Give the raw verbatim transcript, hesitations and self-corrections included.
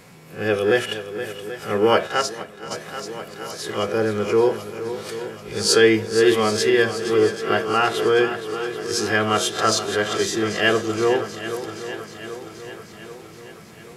We have a left and a right cup, like that in the drawer. You can see these ones here where the black marks were. This is how much tusk was actually sitting out of the drawer.